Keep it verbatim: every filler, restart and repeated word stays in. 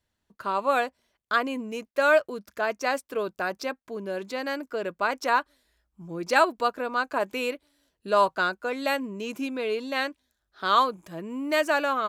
सुखावळ आनी नितळ उदकाच्या स्रोतांचें पुनर्जनन करपाच्या म्हज्या उपक्रमाखातीर लोकांकडल्यान निधी मेळिल्ल्यान हांव धन्य जालों हां.